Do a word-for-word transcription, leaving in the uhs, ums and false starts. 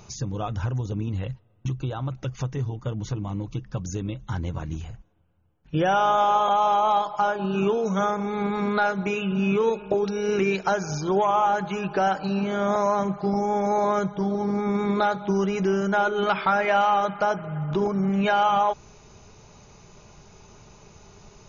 इससे मुराद हर वो जमीन है जो क़यामत तक फतेह होकर मुसलमानों के कब्जे में आने वाली है। या अय्युहन नबिय्यु कुल लिअज़वाजिका इन कुन्तुन्ना तुरिदनल हयातद दुनिया